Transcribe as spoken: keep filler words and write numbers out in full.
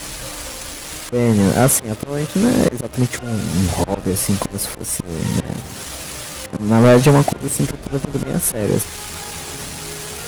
Bem, assim, atualmente não é exatamente um, um hobby, assim, como se fosse, né? Na verdade é uma coisa assim que eu tô levando bem a sério.